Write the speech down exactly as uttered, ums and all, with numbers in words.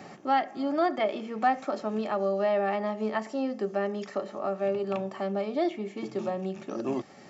But you know that if you buy clothes from me, I will wear, right? And I've been asking you to buy me clothes for a very long time, but you just refuse to buy me clothes.